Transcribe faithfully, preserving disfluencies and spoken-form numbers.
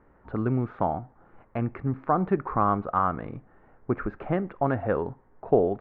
to Limousin and confronted Crame's army, which was camped on a hill called